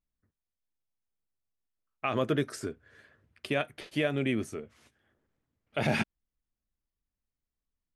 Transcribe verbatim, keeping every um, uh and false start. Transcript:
あ、マトリックス。キア、キアヌ・リーブス。